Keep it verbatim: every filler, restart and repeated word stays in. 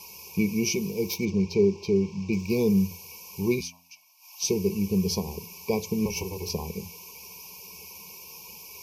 You, you should, excuse me, to, to begin research so that you can decide. That's when you should have decided.